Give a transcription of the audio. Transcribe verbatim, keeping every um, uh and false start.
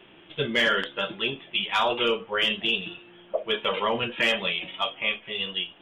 the marriage that linked the Aldo Brandini with the Roman family of Pamphili.